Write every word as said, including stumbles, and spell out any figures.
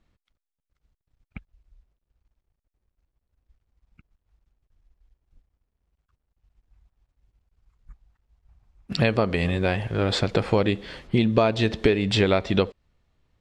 E va bene, dai, allora salta fuori il budget per i gelati dopo.